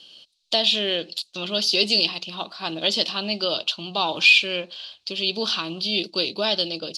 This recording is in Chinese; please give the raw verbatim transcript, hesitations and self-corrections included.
但是怎么说，雪景也还挺好看的，而且它那个城堡是就是一部韩剧鬼怪的那个